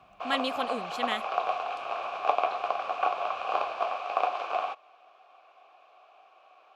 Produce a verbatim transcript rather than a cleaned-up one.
มันมีคนอื่นใช่ไหม